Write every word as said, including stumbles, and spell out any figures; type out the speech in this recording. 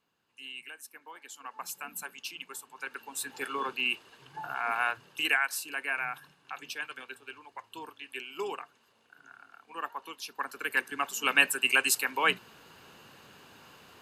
di Gladys Kemboy che sono abbastanza vicini, questo potrebbe consentir loro di uh, tirarsi la gara a vicenda. Abbiamo detto dell'uno quattordici, dell'ora uh, un'ora quattordici e quarantatré che è il primato sulla mezza di Gladys Kemboy.